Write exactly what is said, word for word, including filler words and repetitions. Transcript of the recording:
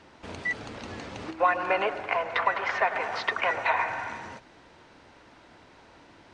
One minute and twenty seconds to impact.